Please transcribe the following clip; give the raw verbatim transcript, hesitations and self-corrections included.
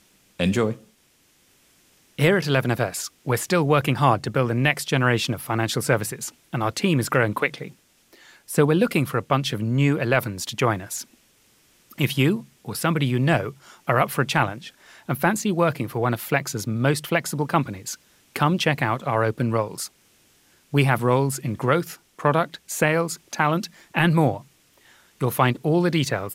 Enjoy. Here at eleven F S, we're still working hard to build the next generation of financial services, and our team is growing quickly. So we're looking for a bunch of new elevens to join us. If you, or somebody you know, are up for a challenge and fancy working for one of Flex's most flexible companies, come check out our open roles. We have roles in growth, product, sales, talent, and more. You'll find all the details